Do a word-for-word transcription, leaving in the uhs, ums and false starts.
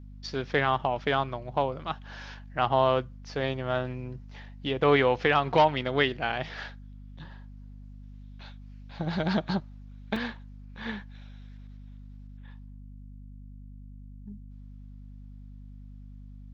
是非常好、非常浓厚的嘛，然后所以你们也都有非常光明的未来。